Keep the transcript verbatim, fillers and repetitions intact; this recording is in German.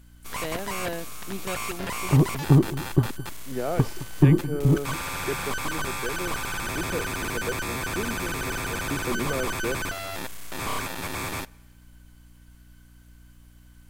faire Migrationspolitik? Ja, ich denke, jetzt noch viele Modelle, die sicher in der besseren Sinn sind, und natürlich dann immer sehr